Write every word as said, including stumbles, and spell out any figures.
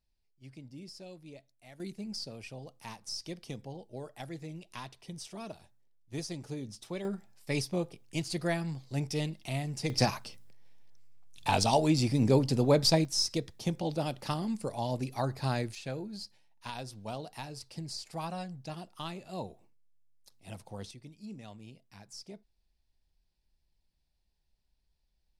You can do so via Everything Social at Skip Kimpel or Everything at Constrata. This includes Twitter, Facebook, Instagram, LinkedIn, and TikTok. As always, you can go to the website skip kimpel dot com for all the archive shows, as well as constrata dot io. And of course, you can email me at skip